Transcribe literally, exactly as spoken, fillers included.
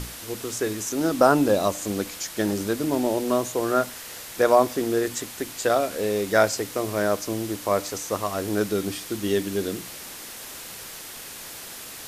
Hotel serisini ben de aslında küçükken izledim ama ondan sonra devam filmleri çıktıkça e, gerçekten hayatımın bir parçası haline dönüştü diyebilirim.